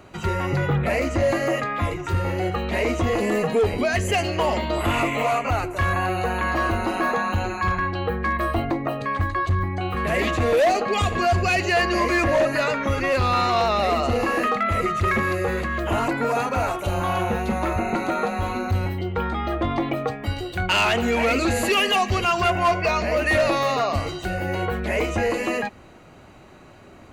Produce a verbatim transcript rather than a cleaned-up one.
Ugo bese no akwa bata Kaije ekwa ekwa je nu mi mo bia muri ha Kaije akwa bata Ani welu si onye obuna we mo bia muri ha Kaije